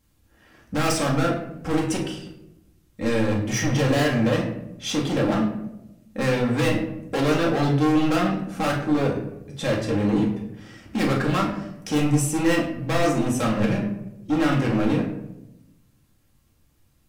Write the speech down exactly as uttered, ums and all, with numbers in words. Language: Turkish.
Daha sonra politik e, düşüncelerle şekil alan e, ve olanı olduğundan farklı çerçeveleyip bir bakıma kendisine bazı insanları inandırmayı